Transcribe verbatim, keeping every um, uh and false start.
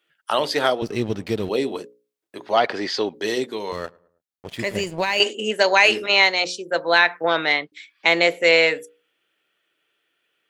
I don't see how I was able to get away with. Why? Because he's so big, or what you think? Because he's white. He's a white man, and she's a black woman, and this is